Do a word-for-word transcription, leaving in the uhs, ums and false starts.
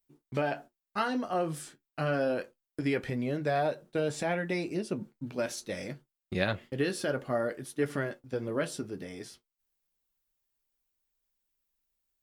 but I'm of uh, the opinion that uh, Saturday is a blessed day. Yeah. It is set apart. It's different than the rest of the days.